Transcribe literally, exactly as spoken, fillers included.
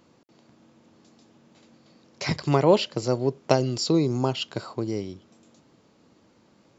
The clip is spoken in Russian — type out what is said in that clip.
как морошка зовут танцуй машка хуей